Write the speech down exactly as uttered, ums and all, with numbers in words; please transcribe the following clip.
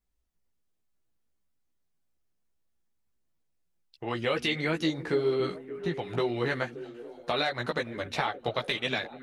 โอ้ยเยอะจริงเยอะจริงคือที่ผมดูใช่ไหมตอนแรกมันก็เป็นเหมือนฉากปกตินี่แหละ